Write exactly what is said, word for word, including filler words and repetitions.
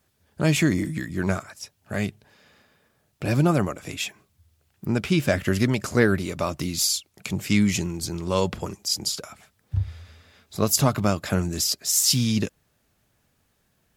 And I assure you, you're, you're not, right? But I have another motivation. And the P factors give me clarity about these confusions and low points and stuff. So let's talk about kind of this seed